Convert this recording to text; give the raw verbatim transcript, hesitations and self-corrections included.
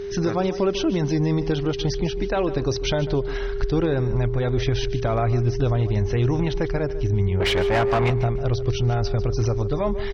Zdecydowanie polepszyły, między innymi też w Brzeszczyńskim Szpitalu. Tego sprzętu, który pojawił się w szpitalach, jest zdecydowanie więcej. Również te karetki zmieniły się. Ja pamiętam, rozpoczynając swoją pracę zawodową,